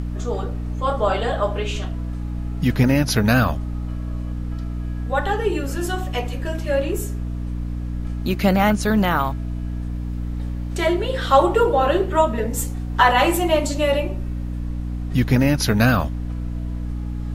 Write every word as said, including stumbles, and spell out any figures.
Control for boiler operation. You can answer now. What are the uses of ethical theories? You can answer now. Tell me, how do moral problems arise in engineering? You can answer now.